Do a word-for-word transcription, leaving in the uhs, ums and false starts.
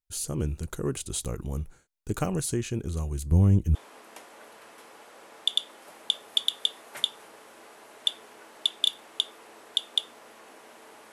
summon the courage to start one. The conversation is always boring and